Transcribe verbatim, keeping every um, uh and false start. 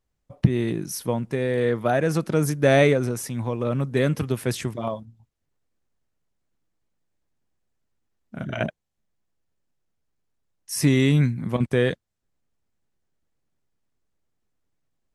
Drops, vão ter várias outras ideias assim rolando dentro do festival. É, sim, vão ter.